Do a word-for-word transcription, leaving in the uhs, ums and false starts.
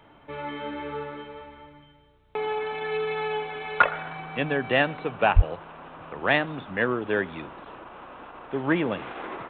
In their dance of battle, the Rams mirror their youth. The reeling,